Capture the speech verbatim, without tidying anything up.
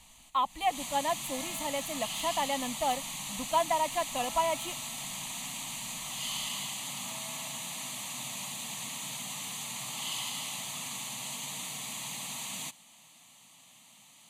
आपल्या दुकानात चोरी झाल्याचे लक्षात आल्यानंतर दुकानदाराच्या तळपायाची